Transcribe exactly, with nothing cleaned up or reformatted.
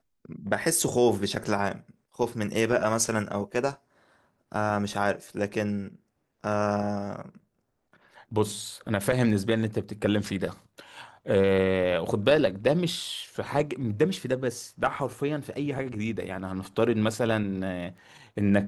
بحسه خوف بشكل عام. خوف من ايه بقى مثلا او كده؟ آه مش عارف، لكن آه بص انا فاهم نسبيا اللي انت بتتكلم فيه ده. آه وخد بالك ده مش في حاجه، ده مش في ده بس، ده حرفيا في اي حاجه جديده. يعني هنفترض مثلا آه، انك